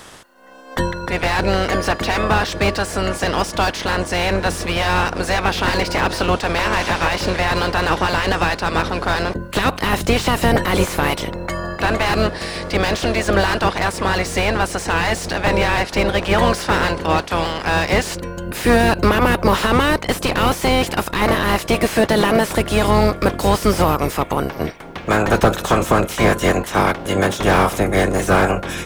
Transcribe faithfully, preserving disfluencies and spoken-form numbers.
Wir werden im September spätestens in Ostdeutschland sehen, dass wir sehr wahrscheinlich die absolute Mehrheit erreichen werden und dann auch alleine weitermachen können. Glaubt AfD-Chefin Alice Weidel. Dann werden die Menschen in diesem Land auch erstmalig sehen, was es heißt, wenn die AfD in Regierungsverantwortung äh, ist. Für Mahmoud Mohamad ist die Aussicht auf eine AfD-geführte Landesregierung mit großen Sorgen verbunden. Man wird dort konfrontiert jeden Tag. Die Menschen, die AfD wählen, die sagen,